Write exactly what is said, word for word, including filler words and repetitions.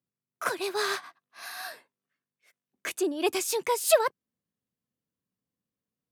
これは口に入れた瞬間シュワッ